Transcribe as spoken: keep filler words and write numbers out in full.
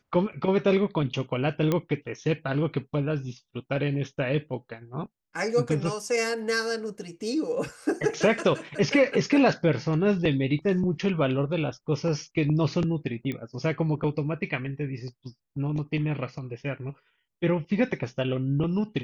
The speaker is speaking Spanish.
Come- cómete algo con chocolate, algo que te sepa, algo que puedas disfrutar en esta época, ¿no? Algo que no Entonces, sea nada nutritivo. exacto. Es que, es que las personas demeritan mucho el valor de las cosas que no son nutritivas. O sea, como que automáticamente dices, pues no, no tiene razón de ser, ¿no? Pero fíjate que hasta lo no nutritivo